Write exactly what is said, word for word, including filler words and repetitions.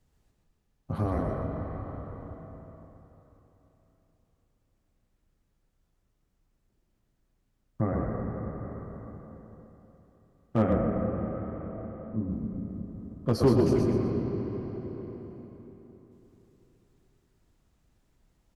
はい。はい。はい。うん。あ、そうです。